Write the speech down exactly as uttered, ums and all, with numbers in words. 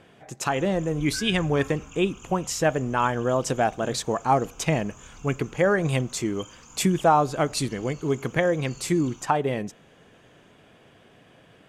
The tight end, and you see him with an eight point seven nine relative athletic score out of ten when comparing him to two thousand. Oh, excuse me, when, when comparing him to tight ends